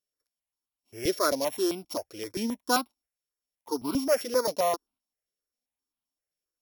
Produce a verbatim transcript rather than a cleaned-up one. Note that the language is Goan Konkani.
हे फार्मासींत चॉकलेटीय विकतात? खबरूच नाशिल्लें म्हाका.